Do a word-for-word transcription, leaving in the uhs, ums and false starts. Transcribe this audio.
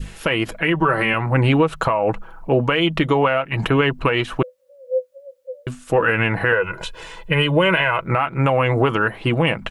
faith, Abraham, when he was called, obeyed to go out into a place for an inheritance. And he went out not knowing whither he went.